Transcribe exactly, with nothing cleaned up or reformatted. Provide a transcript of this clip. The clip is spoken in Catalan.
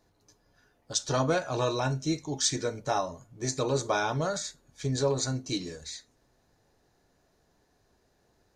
Es troba a l'Atlàntic occidental: des de les Bahames fins a les Antilles.